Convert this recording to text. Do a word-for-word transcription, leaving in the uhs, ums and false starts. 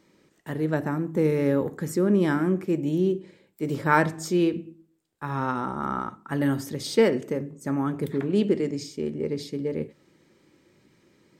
arriva tante occasioni anche di dedicarci a, alle nostre scelte, siamo anche più liberi di scegliere, scegliere